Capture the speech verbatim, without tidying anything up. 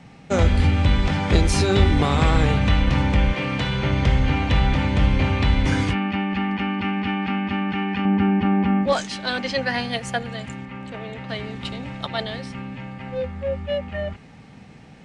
Into mine. Watch an audition for Hey Hey Saturday. Do you want me to play you a tune up my nose?